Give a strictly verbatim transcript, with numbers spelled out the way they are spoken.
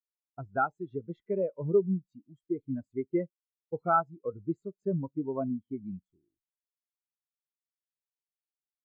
A zdá se, že veškeré ohromující úspěchy na světě pochází od vysoce motivovaných jedinců.